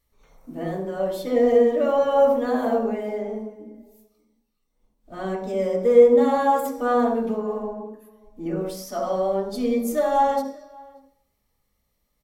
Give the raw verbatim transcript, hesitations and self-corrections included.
będą się równały, a kiedy nas Pan Bóg już sądzić zacznie,